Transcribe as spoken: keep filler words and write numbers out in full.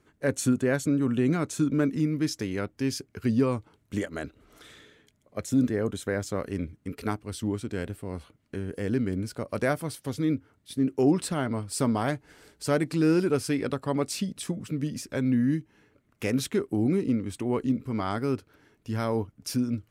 af tid. Det er sådan, jo længere tid man investerer, des rigere bliver man. Og tiden, det er jo desværre så en, en knap ressource, det er det for øh, alle mennesker. Og derfor for sådan en, sådan en oldtimer som mig, så er det glædeligt at se, at der kommer ti tusind vis af nye, ganske unge investorer ind på markedet. De har jo tiden